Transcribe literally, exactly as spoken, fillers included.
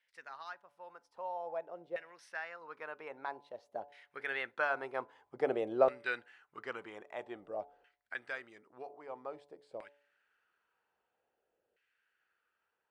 So the High Performance Tour went on general sale. We're going to be in Manchester. We're going to be in Birmingham. We're going to be in London. We're going to be in Edinburgh. And Damien, what we are most excited